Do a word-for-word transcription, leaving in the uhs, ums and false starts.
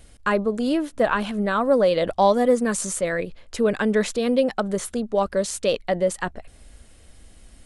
I believe that I have now related all that is necessary to an understanding of the sleepwalker's state at this epoch.